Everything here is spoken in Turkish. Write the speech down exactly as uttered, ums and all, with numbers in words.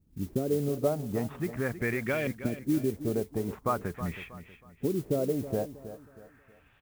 Risale-i Nur'dan gençlik rehberi gayet kat'i bir surette ispat etmiş. Bu risale ise